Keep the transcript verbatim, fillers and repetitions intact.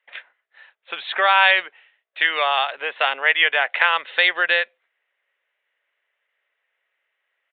Subscribe to uh, this on radio dot com. Favorite it.